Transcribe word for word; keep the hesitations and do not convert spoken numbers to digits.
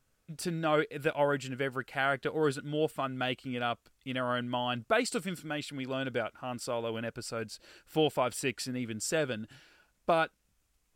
to know the origin of every character, or is it more fun making it up in our own mind based off information we learn about Han Solo in episodes four, five, six, and even seven? But